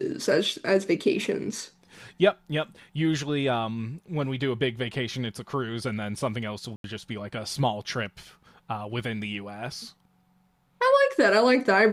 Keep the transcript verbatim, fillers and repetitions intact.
as as vacations. Yep, yep. Usually, um, when we do a big vacation, it's a cruise, and then something else will just be like a small trip uh, within the U S. I like that. I like that. I